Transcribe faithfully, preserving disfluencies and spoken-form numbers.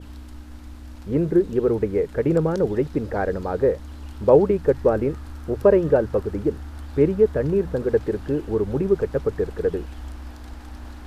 இன்று இவருடைய கடினமான உழைப்பின் காரணமாக பவுடி கட்வாலின் உப்பரைங்கால் பகுதியில் பெரிய தண்ணீர் சங்கடத்திற்கு ஒரு முடிவு கட்டப்பட்டிருக்கிறது.